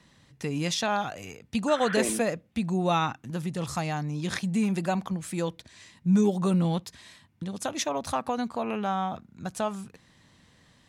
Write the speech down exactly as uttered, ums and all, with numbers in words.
יש פיגוע רודף פיגוע, דוד אלחייני, יחידים וגם כנופיות מאורגנות. אני רוצה לשאול אותך קודם כל על המצב